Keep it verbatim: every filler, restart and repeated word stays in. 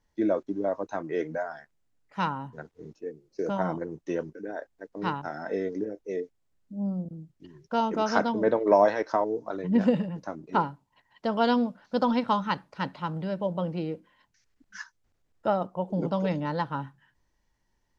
ที่เราคิดว่าเขาทำเองได้ค่ะอย่างเช่นเสื้อผ้ามันเตรียมก็ได้ถ้าเขาหาเองเลือกเองอืมก็ก็ต้องไม่ต้องร้อยให้เขาอะไรเงี้ยทำเองค่ะแต่ก็ต้องก็ต้องให้เขาหัดหัดทำด้วยเพราะบางทีก็ก็คงต้องอย่างนั้นแหละค่ะ